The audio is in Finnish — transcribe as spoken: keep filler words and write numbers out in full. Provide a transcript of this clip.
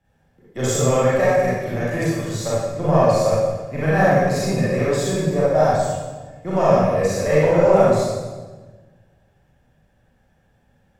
Jos me olemme kätkettynä Kristuksessa, Jumalassa, niin me näemme, että sinne ei ole syntiä päässyt. Jumalan edessä ei ole olemassa.